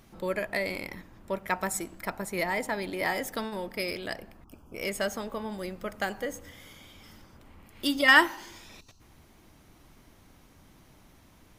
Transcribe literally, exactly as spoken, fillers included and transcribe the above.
por, eh, por capaci capacidades, habilidades, como que la, esas son como muy importantes. Y ya